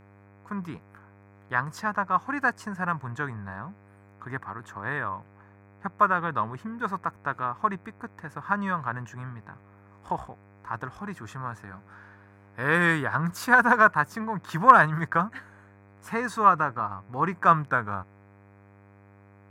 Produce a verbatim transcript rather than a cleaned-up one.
쿤디, 양치하다가 허리 다친 사람 본 적 있나요? 그게 바로 저예요. 혓바닥을 너무 힘줘서 닦다가 허리 삐끗해서 한의원 가는 중입니다. 허허, 다들 허리 조심하세요. 에이, 양치하다가 다친 건 기본 아닙니까? 세수하다가 머리 감다가